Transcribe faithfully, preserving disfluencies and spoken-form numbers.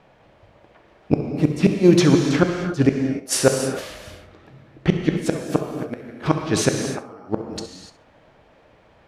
Continue to return to the self. Pick yourself up and make a conscious effort.